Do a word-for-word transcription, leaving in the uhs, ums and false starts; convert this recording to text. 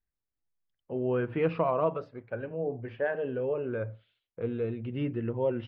وفي شعراء بس بيتكلموا بشعر اللي هو ال- ال- الجديد اللي هو